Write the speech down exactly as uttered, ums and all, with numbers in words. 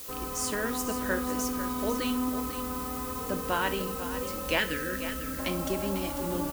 It serves the purpose of holding the body together and giving it mobility.